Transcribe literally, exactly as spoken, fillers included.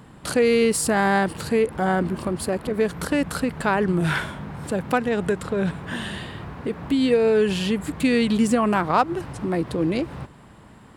très simple, très humble comme ça, qui avait l'air très très calme. Ça n'avait pas l'air d'être... Et puis euh, j'ai vu qu'il lisait en arabe, ça m'a étonnée.